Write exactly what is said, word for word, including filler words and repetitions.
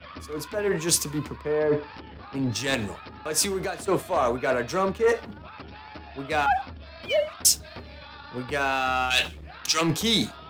So it's better just to be prepared in general. Let's see what we got so far. We got our drum kit. We got... We got drum key.